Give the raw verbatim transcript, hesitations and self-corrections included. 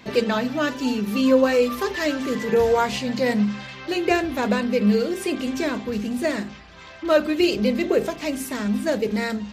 Tiếng nói Hoa Kỳ vê o a phát thanh từ thủ đô Washington. Linh Đan và Ban Việt ngữ xin kính chào quý thính giả. Mời quý vị đến với buổi phát thanh sáng giờ Việt Nam.